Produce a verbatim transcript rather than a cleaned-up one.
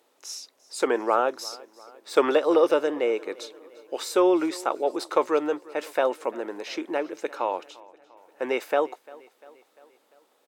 some in rags, some little other than naked, or so loose that what was covering them had fell from them in the shooting out of the cart, and they fell